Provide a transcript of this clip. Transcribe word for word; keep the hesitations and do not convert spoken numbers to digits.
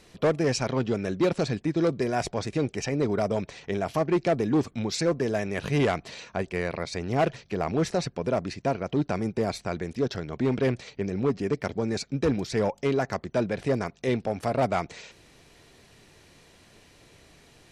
Director de Desarrollo en el Bierzo es el título de la exposición que se ha inaugurado en la Fábrica de Luz, Museo de la Energía. Hay que reseñar que la muestra se podrá visitar gratuitamente hasta el veintiocho de noviembre en el Muelle de Carbones del museo en la capital berciana, en Ponferrada.